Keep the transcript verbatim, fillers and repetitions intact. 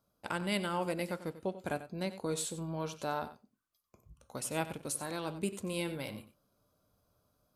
a ne na ove nekakve popratne koje su možda, koje sam ja pretpostavljala, bitnije meni.